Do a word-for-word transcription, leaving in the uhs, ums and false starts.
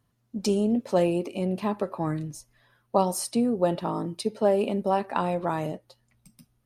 Dean played in Capricorns, while Stu went on to play in Black Eye Riot.